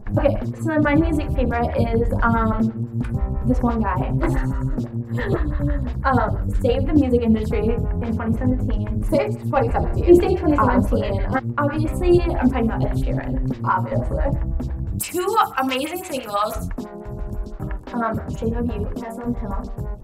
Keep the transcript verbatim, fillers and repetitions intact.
Okay, so my music favorite is um, this one guy. um, saved the music industry in twenty seventeen. Saved twenty seventeen. He saved twenty seventeen. Um, obviously, I'm talking about Ed Sheeran. Obviously. Two amazing singles. Um, Shape of You, Castle on the Hill.